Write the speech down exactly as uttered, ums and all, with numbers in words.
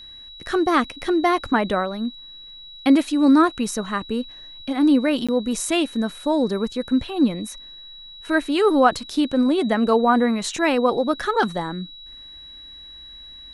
Come back, come back, my darling. And if you will not be so happy, at any rate you will be safe in the fold or with your companions. For if you who ought to keep and lead them go wandering astray, what will become of them?"